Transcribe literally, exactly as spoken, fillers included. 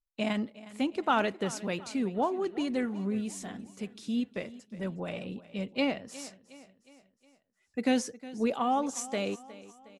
And think about it this way too. What would be the reason to keep it the way it is? Because we all stay